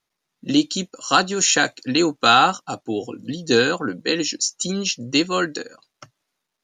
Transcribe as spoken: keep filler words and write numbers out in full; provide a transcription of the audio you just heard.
L'équipe RadioShack Leopard a pour leader le Belge Stijn Devolder.